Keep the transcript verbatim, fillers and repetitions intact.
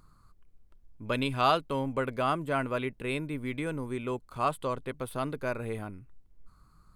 ਬਨਿਹਾਲ ਤੋਂ ਬਡਗਾਮ ਜਾਣ ਵਾਲੀ ਟ੍ਰੇਨ ਦੀ ਵੀਡੀਓ ਨੂੰ ਵੀ ਲੋਕ ਖ਼ਾਸ ਤੌਰ ਤੇ ਪਸੰਦ ਕਰ ਰਹੇ ਹਨ।